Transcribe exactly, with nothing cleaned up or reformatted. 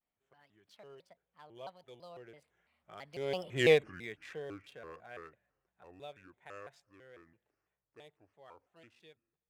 your church. I love what the Lord is uh, doing here at your church. Uh, I, I love your pastor and thankful for our friendship.